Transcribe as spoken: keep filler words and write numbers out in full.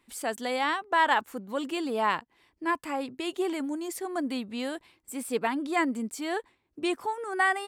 फिसाज्लाया बारा फुटबल गेलेया, नाथाय बे गेलेमुनि सोमोन्दै बियो जेसेबां गियान दिन्थियो, बेखौ नुनानै